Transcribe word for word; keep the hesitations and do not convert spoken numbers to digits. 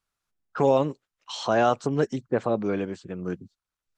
Şu an hayatımda ilk defa böyle bir film duydum.